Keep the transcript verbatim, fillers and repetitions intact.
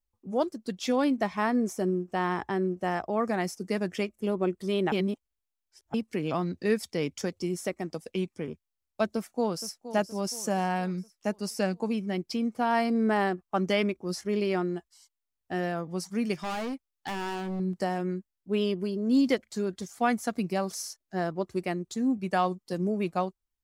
wanted to join the hands and uh, and uh, organize together great global cleanup in April, on Earth Day, twenty-second of April. But of course, of course that of was course, um, that was uh, COVID nineteen time. Uh, pandemic was really on uh, was really high, and um, we we needed to to find something else uh, what we can do without uh, moving out